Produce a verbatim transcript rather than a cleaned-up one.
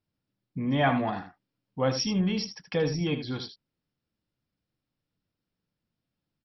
Néanmoins, voici une liste quasi-exhaustive.